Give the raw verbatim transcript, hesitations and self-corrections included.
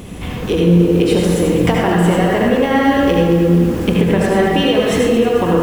Eh, ellos se escapan hacia la terminal, eh, este personal pide auxilio, por lo